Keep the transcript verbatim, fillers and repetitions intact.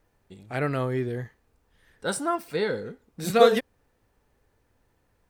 I don't know either. That's not fair. It's not.